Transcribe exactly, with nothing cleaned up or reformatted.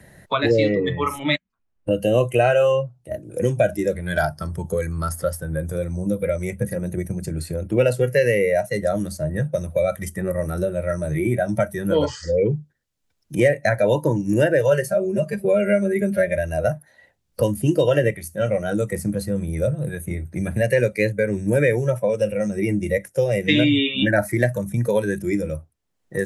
¿Cuál ha sido tu mejor Pues momento? lo tengo claro. que Era un partido que no era tampoco el más trascendente del mundo, pero a mí especialmente me hizo mucha ilusión. Tuve la suerte de hace ya unos años, cuando jugaba Cristiano Ronaldo en el Real Madrid, era un partido en el Uf, Bernabéu y él acabó con nueve goles a uno que jugó el Real Madrid contra el Granada, con cinco goles de Cristiano Ronaldo, que siempre ha sido mi ídolo. Es decir, imagínate lo que es ver un nueve uno a favor del Real Madrid en directo en unas sí, primeras filas con cinco goles de tu ídolo.